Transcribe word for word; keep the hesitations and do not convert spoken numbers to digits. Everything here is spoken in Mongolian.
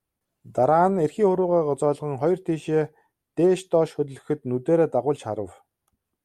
Дараа нь эрхий хуруугаа зоолгон хоёр тийшээ дээш доош хөдөлгөхөд нүдээрээ дагуулж харав.